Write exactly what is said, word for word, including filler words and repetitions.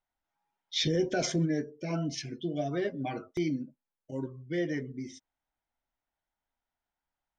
Xehetasunetan sartu gabe, Martin Orberen bizitza.